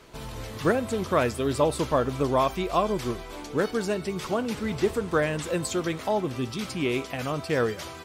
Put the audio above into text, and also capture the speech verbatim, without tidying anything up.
Brampton Chrysler is also part of the Roffey Auto Group, representing twenty-three different brands and serving all of the G T A and Ontario.